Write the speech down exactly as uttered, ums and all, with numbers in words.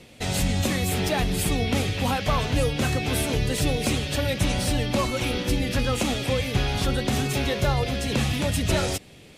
去去死战士宿命，我还保留那颗不死的雄心。穿越几世光和影，经历战场树火影，守着历史情节到如今，勇气将。